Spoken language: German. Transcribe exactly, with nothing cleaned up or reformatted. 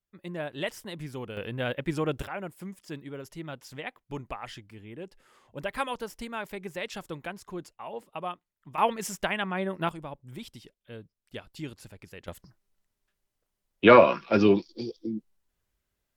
in der letzten Episode, in der Episode dreihundertfünfzehn, über das Thema Zwergbuntbarsche geredet. Und da kam auch das Thema Vergesellschaftung ganz kurz auf. Aber warum ist es deiner Meinung nach überhaupt wichtig, äh, ja, Tiere zu vergesellschaften? Ja, also